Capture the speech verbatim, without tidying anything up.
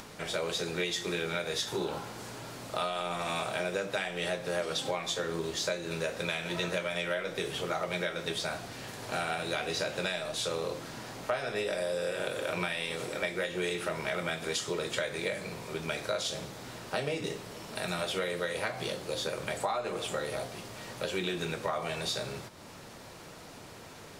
I was in grade school in another school. Uh, and at that time, we had to have a sponsor who studied in the Ateneo. We didn't have any relatives. Wala kaming relatives na uh, galing sa Ateneo. So finally, uh, my, when I graduated from elementary school, I tried again with my cousin. I made it, and I was very, very happy because uh, my father was very happy because we lived in the province. And